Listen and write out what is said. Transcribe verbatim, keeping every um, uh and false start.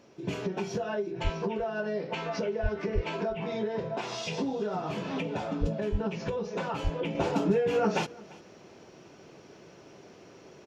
Che ti sai curare, sai anche capire, cura è nascosta nella